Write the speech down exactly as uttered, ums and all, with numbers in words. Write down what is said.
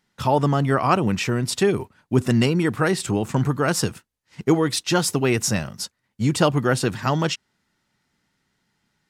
Call them on your auto insurance too with the Name Your Price tool from Progressive. It works just the way it sounds. You tell Progressive how much